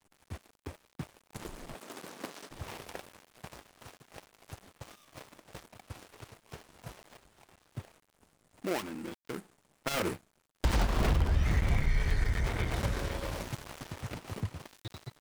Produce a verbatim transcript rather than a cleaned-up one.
Morning, mister. Howdy.